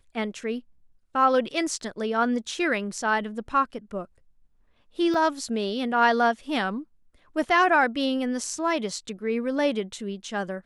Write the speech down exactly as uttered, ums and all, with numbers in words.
entry followed instantly on the cheering side of the pocketbook. He loves me and I love him, without our being in the slightest degree related to each other.